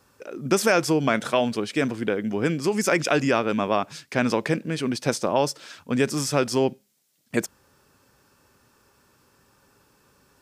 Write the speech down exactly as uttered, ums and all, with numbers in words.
das wäre halt so mein Traum. So, ich gehe einfach wieder irgendwo hin, so wie es eigentlich all die Jahre immer war. Keine Sau kennt mich und ich teste aus. Und jetzt ist es halt so, jetzt